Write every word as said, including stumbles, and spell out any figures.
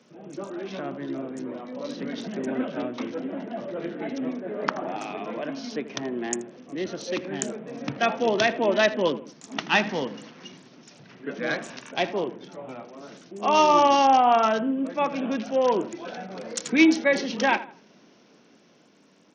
Sharpie Moving sixty-one thousand. Wow, what a sick hand, man. This is a sick hand. That fold, I fold, I fold. I fold. Good jack? I fold. Oh, fucking good fold. Queens versus Jack.